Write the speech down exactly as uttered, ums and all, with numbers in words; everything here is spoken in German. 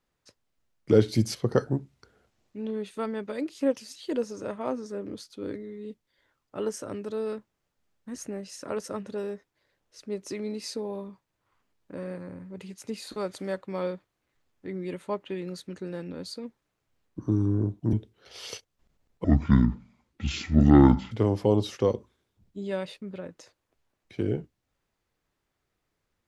Gleich die zu verkacken. Nö, ich war mir aber eigentlich relativ sicher, dass es der Hase sein müsste, irgendwie. Alles andere, weiß nicht, alles andere ist mir jetzt irgendwie nicht so, äh, würde ich jetzt nicht so als Merkmal irgendwie ihre Fortbewegungsmittel nennen, weißt du? Mhm. Okay, bist du bereit? Wieder von vorne zu starten. Ja, ich bin bereit. Okay.